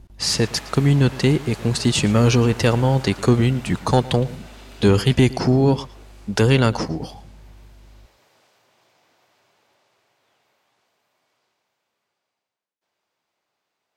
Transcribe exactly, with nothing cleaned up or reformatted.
Cette communauté est constituée majoritairement des communes du canton de Ribécourt-Drélincourt.